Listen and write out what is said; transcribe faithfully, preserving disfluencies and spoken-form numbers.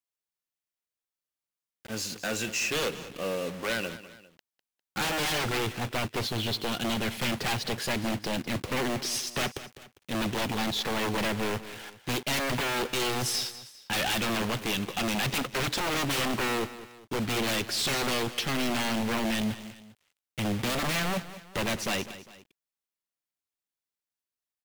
As as it should, uh, Brandon. I, I agree. I thought this was just a, another fantastic segment, an important step in the Bloodline story, whatever the end goal is. I, I don't know what the end goal, I mean, I think ultimately the end goal would be like Solo turning on Roman and beating him, but that's like